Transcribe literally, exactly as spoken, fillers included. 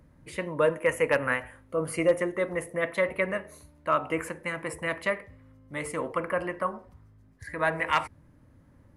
Notification बंद कैसे करना है, तो हम सीधा चलते हैं अपने स्नैपचैट के अंदर। तो आप देख सकते हैं यहाँ पे स्नैपचैट, मैं इसे ओपन कर लेता हूँ। उसके बाद में आप